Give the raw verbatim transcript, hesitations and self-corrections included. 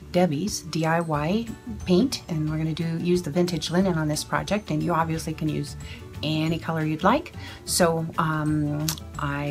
Debbie's D I Y paint, and we're going to do use the vintage linen on this project, and you obviously can use any color you'd like. So um, I